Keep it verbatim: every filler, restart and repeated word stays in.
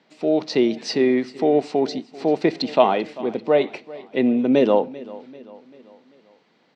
forty to four forty, four fifty-five with a break in the middle.